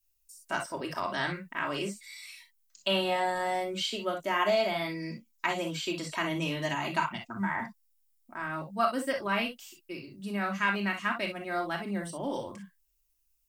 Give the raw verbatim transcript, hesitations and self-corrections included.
That's what we call them, owies. And she looked at it, and I think she just kind of knew that I had gotten it from her. Wow. What was it like, you know, having that happen when you're eleven years old?